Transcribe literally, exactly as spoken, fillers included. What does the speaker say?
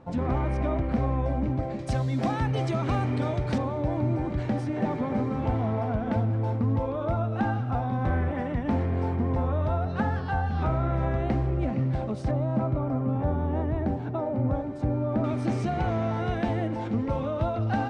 Your hearts go cold. Tell me, why did your heart go cold? Is it up on the run? Run, run, yeah. Oh, say I'm gonna run. Oh, run towards the sun. Run, run,